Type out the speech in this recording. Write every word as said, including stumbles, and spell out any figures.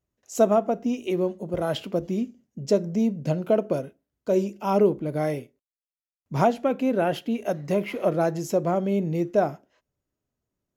सभापति एवं उपराष्ट्रपति जगदीप धनखड़ पर कई आरोप लगाए। भाजपा के राष्ट्रीय अध्यक्ष और राज्यसभा में नेता